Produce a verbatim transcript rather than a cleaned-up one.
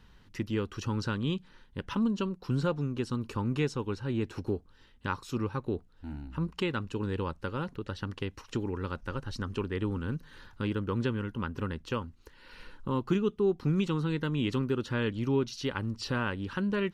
드디어 두 정상이 판문점 군사분계선 경계석을 사이에 두고 악수를 하고 음. 함께 남쪽으로 내려왔다가 또 다시 함께 북쪽으로 올라갔다가 다시 남쪽으로 내려오는 이런 명장면을 또 만들어냈죠. 어, 그리고 또 북미 정상회담이 예정대로 잘 이루어지지 않자 이 한 달